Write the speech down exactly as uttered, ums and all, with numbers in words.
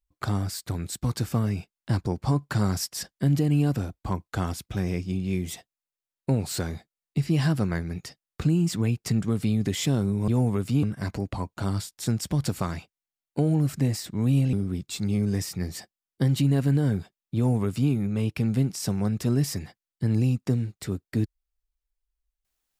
Cast on Spotify, Apple Podcasts, and any other podcast player you use. Also, if you have a moment, please rate and review the show on your review on Apple Podcasts and Spotify. All of this really reach new listeners, and you never know, your review may convince someone to listen and lead them to a good